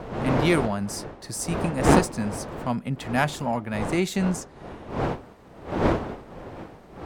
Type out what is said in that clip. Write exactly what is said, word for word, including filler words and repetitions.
and dear ones to seeking assistance from international organizations